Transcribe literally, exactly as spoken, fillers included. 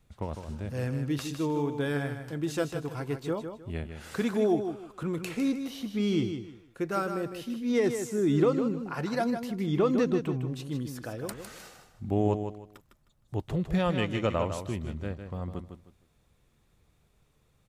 것 같은데. 엠비씨도 네, 엠비씨한테도 가겠죠. 예. 그리고 그러면 케이티비 그 다음에 티비에스 이런 아리랑 티비 이런 데도 좀 움직임이 있을까요? 뭐, 뭐 통폐합 얘기가 나올 수도 있는데 그거 한번